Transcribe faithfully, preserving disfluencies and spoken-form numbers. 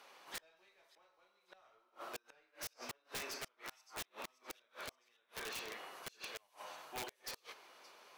then we're going to, when, when we know the dates and when things are going to be happening, and when we're going to be coming in and finishing, finishing off, we'll get in touch with you.